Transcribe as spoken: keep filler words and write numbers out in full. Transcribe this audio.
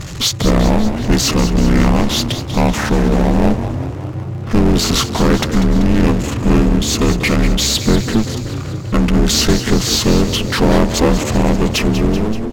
Still, he suddenly asked, after a while, who was this great enemy of whom Sir James speaketh, and who seeketh so to drive thy father to war?